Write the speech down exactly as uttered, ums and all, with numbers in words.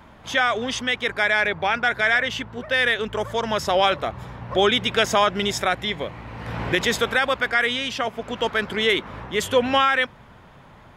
Cea un șmecher care are bani, dar care are și putere într-o formă sau alta, politică sau administrativă. Deci este o treabă pe care ei și-au făcut-o pentru ei. Este o mare